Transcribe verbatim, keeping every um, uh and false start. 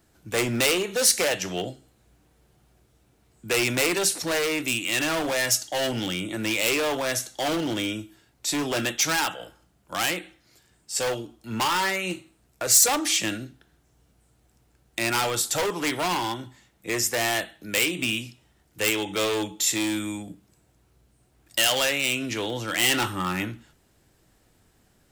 They made the schedule. They made us play the N L West only and the A L West only to limit travel, right? So my assumption, and I was totally wrong, is that maybe they will go to L A Angels or Anaheim